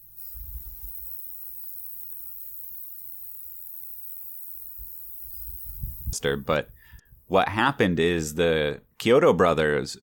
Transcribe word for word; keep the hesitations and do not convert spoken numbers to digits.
But what happened is the Kyoto brothers